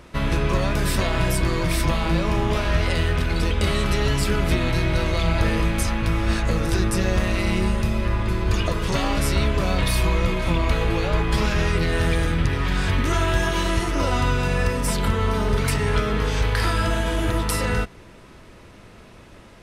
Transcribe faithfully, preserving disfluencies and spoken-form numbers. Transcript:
Butterflies will fly away, and the end is revealed in the light of the day. Applause erupts for a part well played, and bright lights grow dim. Curtain